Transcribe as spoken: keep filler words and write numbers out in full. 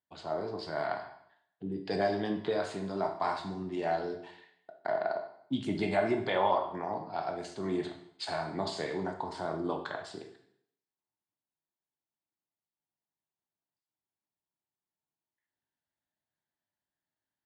¿sabes? O sea, literalmente haciendo la paz mundial, ah, y que llegue alguien peor, ¿no? A, a destruir. O sea, no sé, una cosa loca, sí.